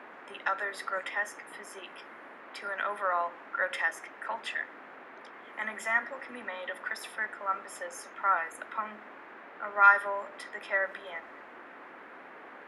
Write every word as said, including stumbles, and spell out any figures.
the other's grotesque physique to an overall grotesque culture. An example can be made of Christopher Columbus's surprise upon arrival to the Caribbean.